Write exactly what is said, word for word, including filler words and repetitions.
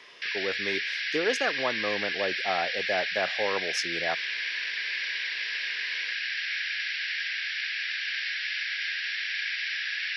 with me. There is that one moment, like uh, that that horrible scene after.